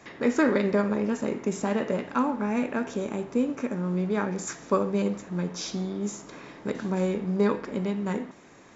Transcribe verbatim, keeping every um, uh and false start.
like so random like just like decided that alright okay I think uh maybe I'll just ferment my cheese like my milk and then like